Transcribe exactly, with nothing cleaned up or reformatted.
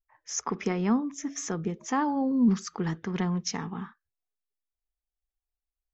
skupiający w sobie całą muskulaturę ciała.